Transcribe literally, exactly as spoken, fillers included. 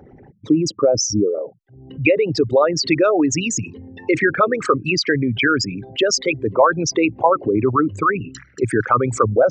please press zero. Getting to Blinds to Go is easy. If you're coming from eastern New Jersey, just take the Garden State Parkway to Route three. If you're coming from west